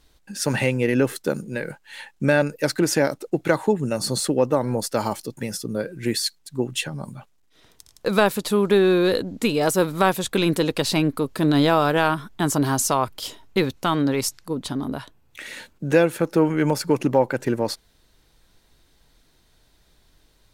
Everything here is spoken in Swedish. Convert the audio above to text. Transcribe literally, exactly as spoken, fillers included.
som hänger i luften nu. Men jag skulle säga att operationen som sådan måste ha haft åtminstone ryskt godkännande. Varför tror du det? Alltså, varför skulle inte Lukasjenko kunna göra en sån här sak utan ryskt godkännande? Därför att då, vi måste gå tillbaka till vad